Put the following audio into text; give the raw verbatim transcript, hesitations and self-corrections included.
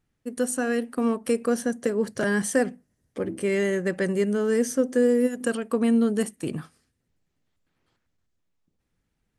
Necesito saber como qué cosas te gustan hacer, porque dependiendo de eso te, te recomiendo un destino.